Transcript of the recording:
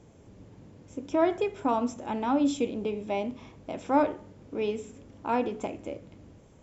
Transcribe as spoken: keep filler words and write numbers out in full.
security prompts are now issued in the event that fraud risks are detected